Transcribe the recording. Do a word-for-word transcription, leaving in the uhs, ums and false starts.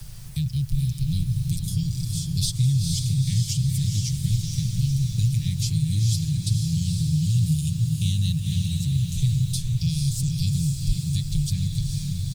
and opening up the note because the scammers can actually, if they get your bank account number, they can actually use that to launder money in and out of your account uh, for other victims' out.